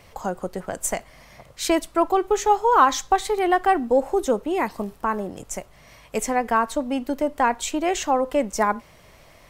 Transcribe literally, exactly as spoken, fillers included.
ক্ষয়ক্ষতি হয়েছে। সেচ প্রকল্প সহ আশপাশের এলাকার বহু জমি এখন পানির নিচে। এছাড়া গাছ ও বিদ্যুতের তার ছিঁড়ে সড়কে যান